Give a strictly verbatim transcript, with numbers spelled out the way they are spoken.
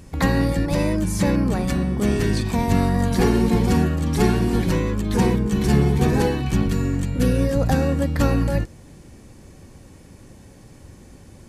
I'm in some language hell. We'll overcome our